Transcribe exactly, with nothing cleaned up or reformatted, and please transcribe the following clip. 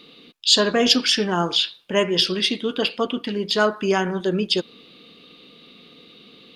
Serveis opcionals: prèvia sol·licitud es pot utilitzar el piano de mitja